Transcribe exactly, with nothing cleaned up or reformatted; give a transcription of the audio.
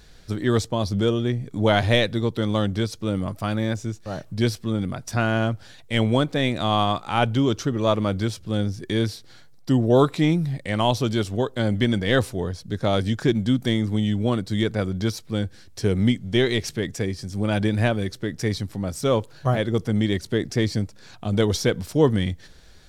of irresponsibility where I had to go through and learn discipline in my finances, right. discipline in my time. And one thing uh, I do attribute a lot of my disciplines is through working and also just work and being in the Air Force, because you couldn't do things when you wanted to. You had to have the discipline to meet their expectations. When I didn't have an expectation for myself, right. I had to go through and meet expectations um, that were set before me.